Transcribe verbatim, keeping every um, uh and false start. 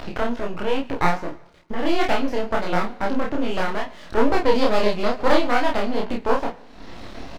become from great to awesome. நிறைய time save பண்ணலாம். அது மட்டும் இல்லாம ரொம்ப பெரிய வேலைகளை குறைவான டைம்ல எப்படி பெர்ஃபெக்ட்